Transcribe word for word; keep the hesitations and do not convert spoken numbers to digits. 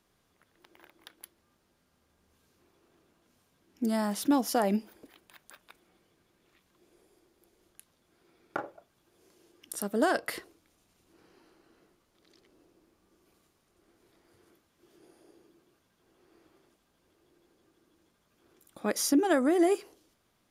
Yeah, smells the same. Let's have a look. Quite similar, really.